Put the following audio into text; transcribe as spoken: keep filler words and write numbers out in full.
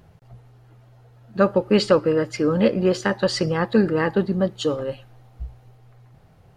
Dopo questa operazione gli è stato assegnato il grado di maggiore.